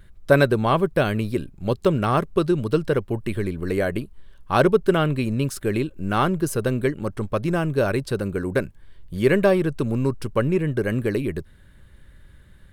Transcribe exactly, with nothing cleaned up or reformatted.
தனது மாவட்ட அணியில் மொத்தம் நாற்பது முதல்தர போட்டிகளில் விளையாடி, அறுபத்து நான்கு இன்னிங்ஸ்களில் நான்கு சதங்கள் மற்றும் பதினான்கு அரைசதங்களுடன் இரண்டாயிரத்து முன்னூற்று பன்னிரண்டு ரன்களை எடுத்தார்.